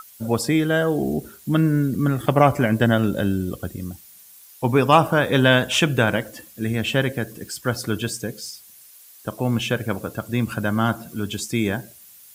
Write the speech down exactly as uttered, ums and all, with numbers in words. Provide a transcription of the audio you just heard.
بوسيلة ومن من الخبرات اللي عندنا القديمة، وبإضافة إلى شيب دايركت اللي هي شركة إكسبرس لوجيستكس. تقوم الشركة بتقديم خدمات لوجستية